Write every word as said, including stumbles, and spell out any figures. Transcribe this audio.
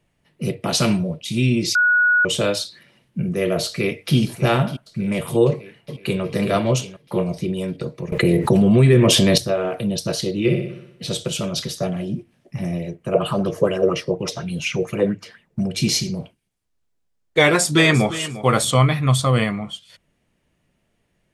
Eh, pasan muchísimas cosas de las que quizá mejor que no tengamos conocimiento, porque como muy vemos en esta, en esta serie, esas personas que están ahí eh, trabajando fuera de los focos también sufren muchísimo. Caras vemos, corazones no sabemos.